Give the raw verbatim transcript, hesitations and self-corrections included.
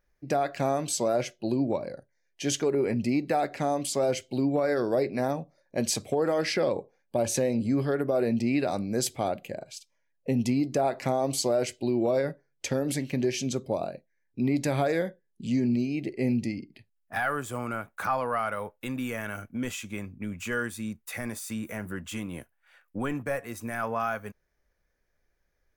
dot com slash Blue Wire. Just go to Indeed.com slash Blue Wire right now and support our show by saying you heard about Indeed on this podcast. Indeed.com slash Blue Wire. Terms and conditions apply. Need to hire? You need Indeed. Arizona, Colorado, Indiana, Michigan, New Jersey, Tennessee, and Virginia. WynnBET is now live in